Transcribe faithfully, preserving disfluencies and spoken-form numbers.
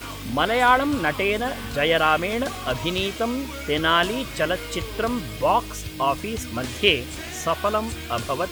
मलयाळं नटेन जयरामेण अभिनीतं तेनाली चलच्चित्रं box office मध्ये सफलम् अभवत्।